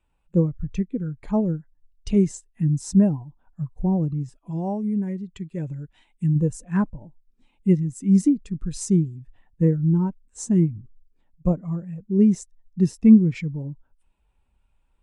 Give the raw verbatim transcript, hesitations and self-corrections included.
though a particular color, taste, and smell are qualities all united together in this apple, it is easy to perceive they are not the same, but are at least distinguishable